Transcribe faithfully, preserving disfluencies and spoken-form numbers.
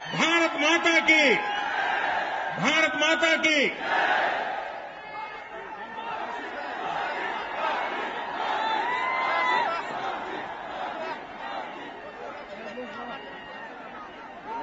भारत माता की, भारत माता की।